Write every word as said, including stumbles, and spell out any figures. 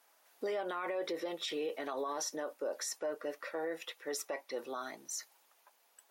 Leonardo da Vinci, in a lost notebook, spoke of curved perspective lines.